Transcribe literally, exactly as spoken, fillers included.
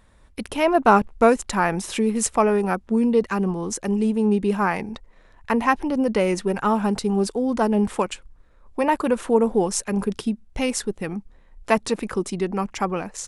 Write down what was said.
It came about both times through his following up wounded animals and leaving me behind, and happened in the days when our hunting was all done on foot. When I could afford a horse and could keep pace with him, that difficulty did not trouble us.